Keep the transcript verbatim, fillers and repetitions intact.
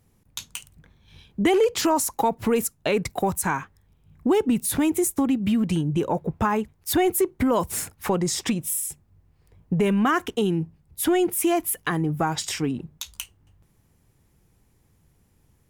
Daily Trust corporate headquarters wey be twenty-storey building dey occupy twenty plots for the streets. Dem mark im twentieth anniversary.